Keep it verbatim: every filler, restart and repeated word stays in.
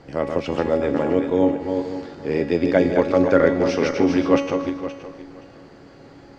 Alfonso Fernández Mañueco eh, dedica importantes recursos públicos